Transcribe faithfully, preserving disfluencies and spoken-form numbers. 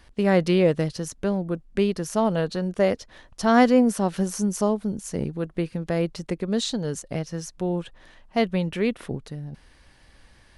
The idea that his bill would be dishonoured and that tidings of his insolvency would be conveyed to the commissioners at his board had been dreadful to him.